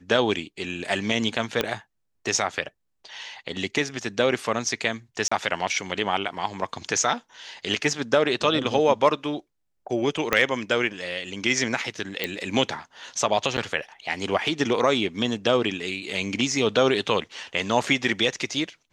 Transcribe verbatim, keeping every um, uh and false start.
الدوري الالماني كام فرقه؟ تسع فرق. اللي كسبت الدوري الفرنسي كام؟ تسع فرق. ما اعرفش هم ليه معلق معاهم رقم تسعه. اللي كسبت الدوري الايطالي اللي هو برضو قوته قريبه من الدوري ال- الانجليزي من ناحيه ال- ال- المتعه، سبعتاشر فرقه. يعني الوحيد اللي قريب من الدوري الانجليزي هو الدوري الايطالي، لان هو فيه دربيات كتير